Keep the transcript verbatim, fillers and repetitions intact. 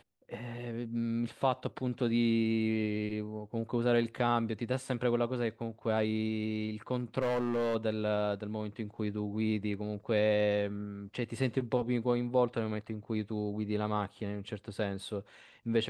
Eh, mm, il fatto appunto di uh, comunque usare il cambio ti dà sempre quella cosa che comunque hai il controllo del, del momento in cui tu guidi, comunque mm, cioè, ti senti un po' più coinvolto nel momento in cui tu guidi la macchina in un certo senso. Invece